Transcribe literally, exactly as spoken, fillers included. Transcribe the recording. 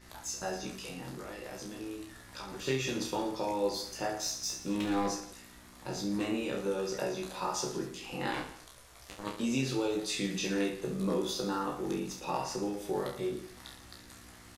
as, as you can, right? As many conversations, phone calls, texts, emails, as many of those as you possibly can. The easiest way to generate the most amount of leads possible for a